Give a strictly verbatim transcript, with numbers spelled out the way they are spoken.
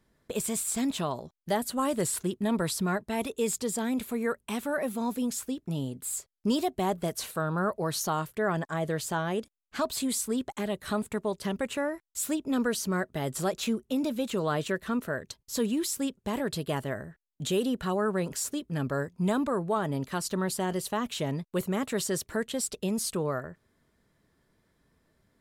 is essential. That's why the Sleep Number Smart Bed is designed for your ever-evolving sleep needs. Need a bed that's firmer or softer on either side? Helps you sleep at a comfortable temperature? Sleep Number Smart Beds let you individualize your comfort, so you sleep better together. J D Power ranks Sleep Number number one in customer satisfaction with mattresses purchased in-store.